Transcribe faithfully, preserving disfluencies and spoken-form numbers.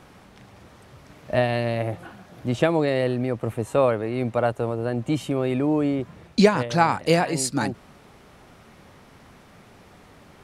Eh, diciamo che è il mio professore, perché io ho imparato tantissimo di lui. Ja, klar, er ist mein